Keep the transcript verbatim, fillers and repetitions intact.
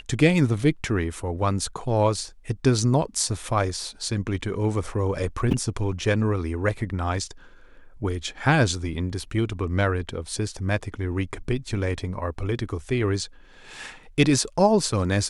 To gain the victory for one's cause, it does not suffice simply to overthrow a principle generally recognized, which has the indisputable merit of systematically recapitulating our political theories. It is also necessary